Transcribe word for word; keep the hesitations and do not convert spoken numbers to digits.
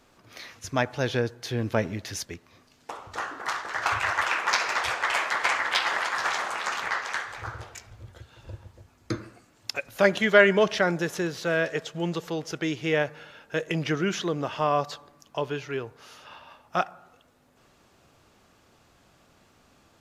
It's my pleasure to invite you to speak. Thank you very much, and it is uh, it's wonderful to be here uh, in Jerusalem, the heart of Israel. Uh,